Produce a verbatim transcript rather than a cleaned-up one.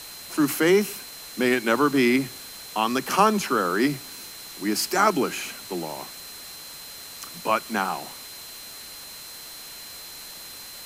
Through faith, may it never be. On the contrary, we establish the law. But now,